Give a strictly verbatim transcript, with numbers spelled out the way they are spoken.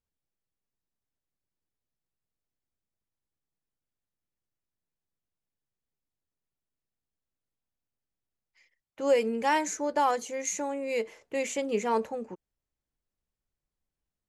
对，你刚才说到，其实生育对身体上的痛苦。